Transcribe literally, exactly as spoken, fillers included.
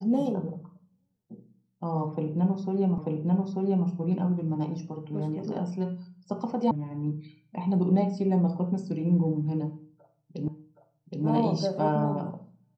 نانو. اه في لبنان وسوريا في لبنان وسوريا مشهورين قوي بالمناقيش برضو، يعني مشهورين. اصل الثقافه دي يعني احنا دقناها كتير لما اخواتنا السوريين جم هنا اه المناقيش. ف جربناها.